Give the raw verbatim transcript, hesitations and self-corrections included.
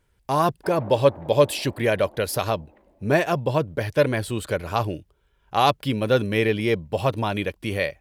آپ کا بہت بہت شکریہ ڈاکٹر صاحب! میں اب بہت بہتر محسوس کر رہا ہوں۔ آپ کی مدد میرے لیے بہت معنی رکھتی ہے۔